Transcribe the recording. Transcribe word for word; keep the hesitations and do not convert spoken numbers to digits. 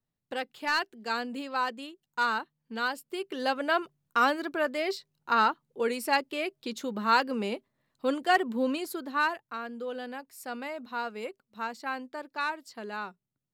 प्रख्यात गान्धीवादी आ नास्तिक लवनम आन्ध्र प्रदेश आ ओडिशा के किछु भागमे हुनकर भूमि सुधार आन्दोलनक समय भावेक भाषान्तरकार छलाह।